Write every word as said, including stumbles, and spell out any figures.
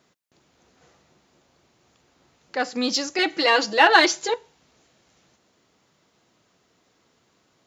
космическая пляж для насти